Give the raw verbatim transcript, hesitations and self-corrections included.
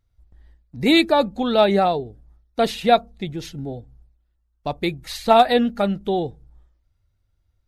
Di kag kulayaw, tasyak ti Diyos mo. Papigsaen kanto,